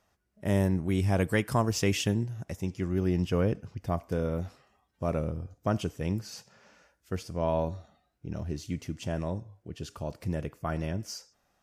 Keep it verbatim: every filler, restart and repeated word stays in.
And we had a great conversation. I think you'll really enjoy it. We talked uh, about a bunch of things. First of all, you know, his YouTube channel, which is called Kinetic Finance.